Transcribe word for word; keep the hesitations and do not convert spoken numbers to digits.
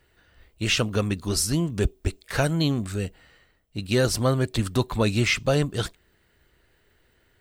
יש שם גם מגוזים ופקנים, והגיע הזמן באמת לבדוק מה יש בהם.